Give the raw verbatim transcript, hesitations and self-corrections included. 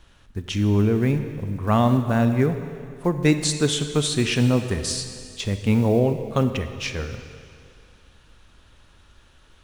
The jewelry of grand value forbids the supposition of this, checking all conjecture.